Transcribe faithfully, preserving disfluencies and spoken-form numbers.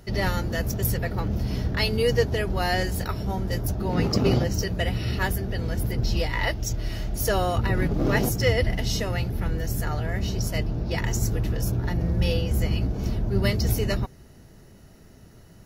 Um, that specific home. I knew that there was a home that's going to be listed, but it hasn't been listed yet. So I requested a showing from the seller. She said yes, which was amazing. We went to see the home.